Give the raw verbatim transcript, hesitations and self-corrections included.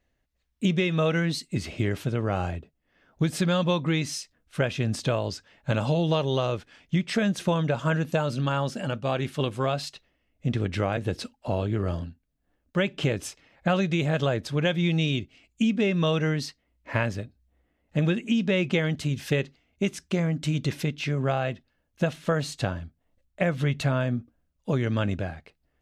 eBay Motors is here for the ride. With some elbow grease, fresh installs, and a whole lot of love, you transformed one hundred thousand miles and a body full of rust into a drive that's all your own. Brake kits, L E D headlights, whatever you need, eBay Motors has it. And with eBay Guaranteed Fit, it's guaranteed to fit your ride the first time, every time, or your money back.